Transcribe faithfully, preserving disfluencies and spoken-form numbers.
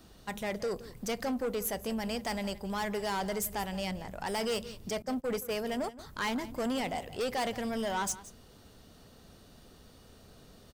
మాట్లాడుతూ జక్కంపూడి సతీమణి తనని కుమారుడిగా ఆదరిస్తారని అన్నారు. అలాగే జక్కంపూడి సేవలను ఆయన కొనియాడారు. ఈ కార్యక్రమంలో రాష్ట్ర